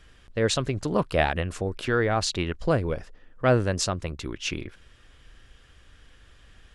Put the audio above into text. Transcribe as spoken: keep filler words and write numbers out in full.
They are something to look at and for curiosity to play with, rather than something to achieve.